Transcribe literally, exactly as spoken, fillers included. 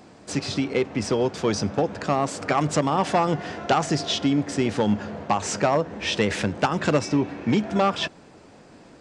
Episode von unserem Podcast. Ganz am Anfang, das ist die Stimme von Pascal Steffen. Danke, dass du mitmachst.